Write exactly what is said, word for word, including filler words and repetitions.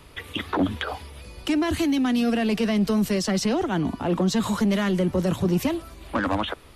y punto. ¿Qué margen de maniobra le queda entonces a ese órgano, al Consejo General del Poder Judicial? Bueno, vamos a